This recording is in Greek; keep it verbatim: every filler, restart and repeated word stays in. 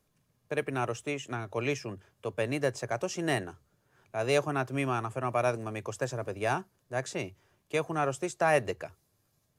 πρέπει να, αρρωστήσουν, να κολλήσουν το πενήντα τοις εκατό συν ένα. Δηλαδή έχω ένα τμήμα, αναφέρω ένα παράδειγμα, με είκοσι τέσσερα παιδιά, εντάξει, και έχουν αρρωστήσει τα έντεκα.